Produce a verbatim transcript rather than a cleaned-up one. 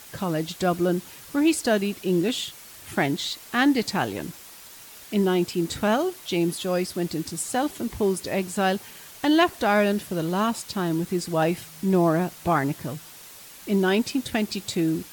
College Dublin, where he studied English, French and Italian. In nineteen twelve, James Joyce went into self-imposed exile and left Ireland for the last time with his wife, Nora Barnacle. In nineteen twenty-two,